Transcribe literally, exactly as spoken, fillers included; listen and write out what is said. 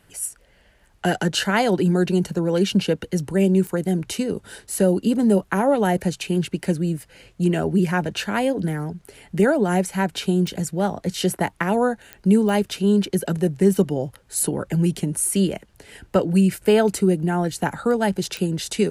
A, a child emerging into the relationship is brand new for them too. So even though our life has changed because we've, you know, we have a child now, their lives have changed as well. It's just that our new life change is of the visible sort and we can see it. But we fail to acknowledge that her life has changed too.